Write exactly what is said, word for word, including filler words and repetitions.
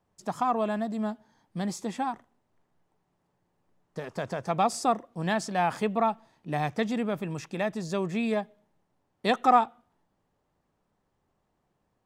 استخار ولا ندم من استشار. تبصر أناس لها خبرة لها تجربة في المشكلات الزوجية، اقرأ